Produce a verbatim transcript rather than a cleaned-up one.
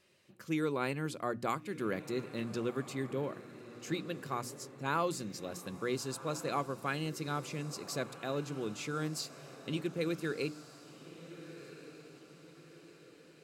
Clear aligners are doctor-directed and delivered to your door. Treatment costs thousands less than braces, plus they offer financing options, accept eligible insurance, and you could pay with your H-